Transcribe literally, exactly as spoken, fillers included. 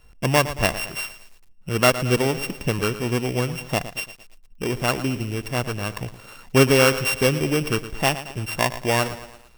A month passes, and about the middle of September the little ones hatch, but without leaving their tabernacle, where they are to spend the winter packed in soft water.